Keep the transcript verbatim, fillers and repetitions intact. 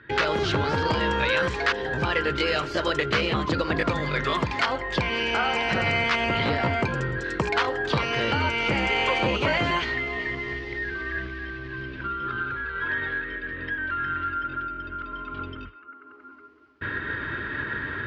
She wants to live, yeah. Part of the deal, several the deal. 조금만 더 도움을 줘. Okay. Yeah. Okay. Yeah.